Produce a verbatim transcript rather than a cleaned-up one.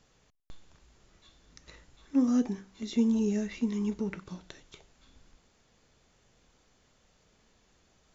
ну ладно извини я афина не буду болтать